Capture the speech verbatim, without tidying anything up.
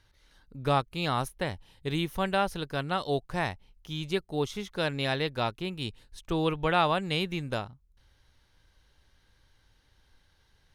गाह्कें आस्तै रिफंड हासल करना औखा ऐ की जे कोशश करने आह्‌ले गाह्कें गी स्टोर बढ़ावा नेईं दिंदा।